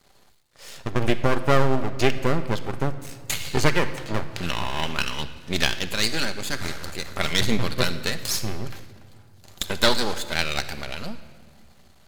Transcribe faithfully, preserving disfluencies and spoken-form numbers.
Com dic, porta un objecte que has portat. ¿Es aquest? No. No, home, no. Mira, he traído una cosa que, que para mí es importante. Sí. El tengo que mostrar a la cámara, ¿no?